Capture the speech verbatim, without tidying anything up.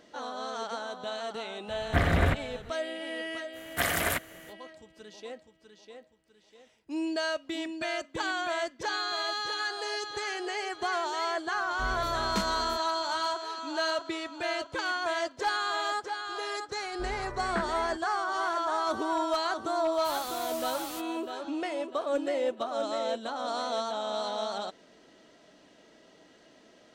आदर नबी पर बहुत खूबसूरत शेर खूबसूरत शेर नबी पे था जान देने वाला नबी पे था जान देने वाला हुआ दो आलम में बोने वाला